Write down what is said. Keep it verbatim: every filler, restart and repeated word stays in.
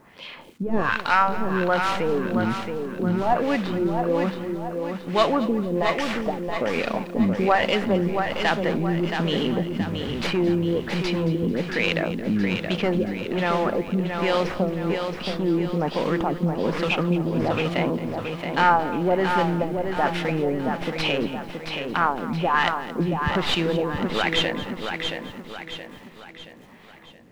Yeah, um, let's see, let's see. What would you, what would be the next step for you? What is the next step that you would need to continue your creative? Because, you know, it can feel so huge, like what we're talking about with social media and everything. Um, what is the next step for you to take um, that puts you in a direction?